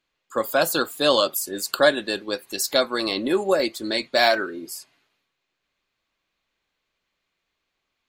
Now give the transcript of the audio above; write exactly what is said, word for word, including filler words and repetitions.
Professor Phillips is credited with discovering a new way to make batteries.